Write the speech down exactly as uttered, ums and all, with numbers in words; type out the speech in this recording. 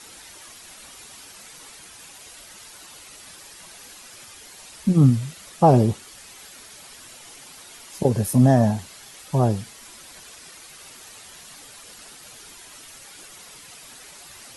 うん。はい。そうですね。はい。